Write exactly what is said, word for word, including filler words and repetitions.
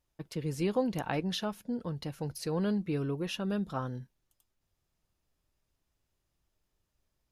Charakterisierung der Eigenschaften und der Funktionen biologischer Membranen.